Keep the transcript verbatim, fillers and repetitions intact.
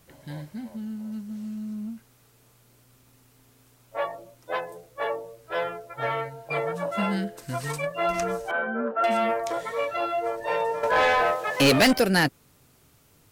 E bentornati